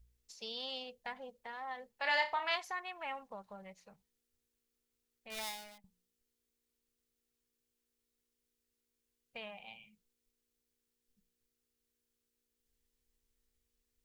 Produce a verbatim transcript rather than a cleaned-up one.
Sí, y tal. Pero después me desanimé un poco de eso. Eh, eh,